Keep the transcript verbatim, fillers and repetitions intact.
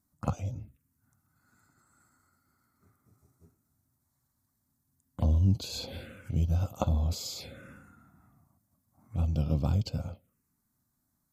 ein. Und wieder aus. Wandere weiter.